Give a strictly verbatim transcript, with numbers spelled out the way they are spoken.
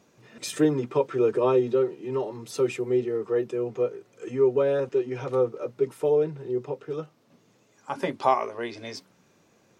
Extremely popular guy. You don't, you're not on social media a great deal, but are you aware that you have a, a big following and you're popular? I think part of the reason is